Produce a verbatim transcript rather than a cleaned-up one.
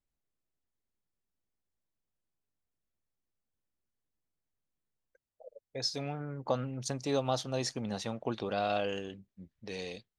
Es un, con un sentido más una discriminación cultural de,